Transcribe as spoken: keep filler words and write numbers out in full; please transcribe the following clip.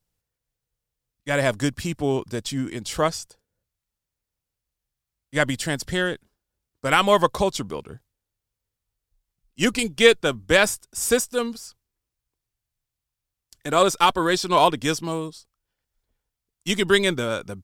You got to have good people that you entrust. You got to be transparent. But I'm more of a culture builder. You can get the best systems and all this operational, all the gizmos. You can bring in the, the